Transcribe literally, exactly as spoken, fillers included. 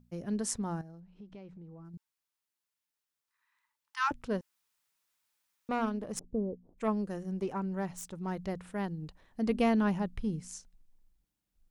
And a smile, he gave me one. Doubtless, I demand a spirit stronger than the unrest of my dead friend, and again I had peace.